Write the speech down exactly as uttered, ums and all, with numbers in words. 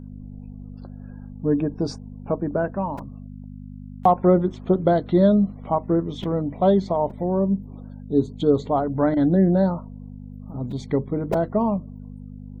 We'll get this puppy back on. Pop rivets put back in. Pop rivets are in place, all four of them. It's just like brand new now. I'll just go put it back on.